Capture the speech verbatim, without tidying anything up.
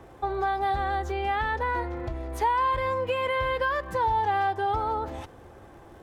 원망하지 않아 다른 길을 걷더라도